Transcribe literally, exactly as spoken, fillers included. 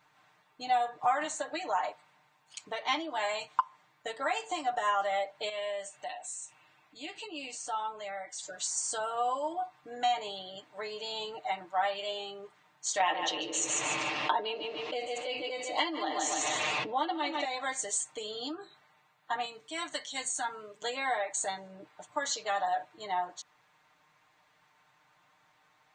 you know, artists that we like. But anyway, the great thing about it is this. You can use song lyrics for so many reading and writing strategies. I mean, it, it, it, it's endless. One of my favorites is theme. I mean, give the kids some lyrics, and of course you gotta, you know,